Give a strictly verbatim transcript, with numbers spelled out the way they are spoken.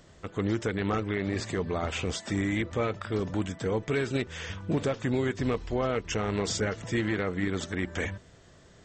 Nakon jutarnje magle i niske oblačnosti, ipak budite oprezni, u takvim uvjetima pojačano se aktivira virus gripe.